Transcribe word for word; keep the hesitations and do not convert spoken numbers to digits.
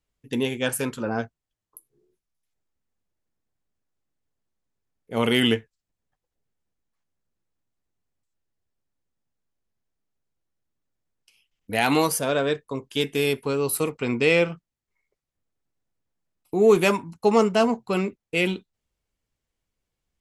tenía que quedarse dentro de la nave. Es horrible. Veamos ahora a ver con qué te puedo sorprender. Uy, veamos cómo andamos con el